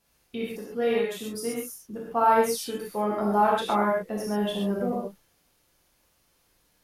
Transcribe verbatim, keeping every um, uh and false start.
If the player chooses, the pies should form a large arc as mentioned above.